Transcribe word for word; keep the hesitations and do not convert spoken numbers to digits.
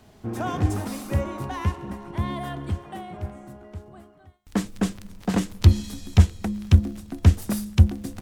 Talk to me, baby.